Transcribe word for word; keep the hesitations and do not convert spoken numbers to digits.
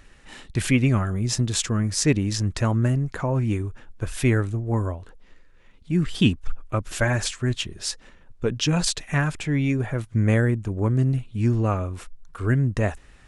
defeating armies and destroying cities until men call you the fear of the world. You heap up vast riches, but just after you have married the woman you love, grim death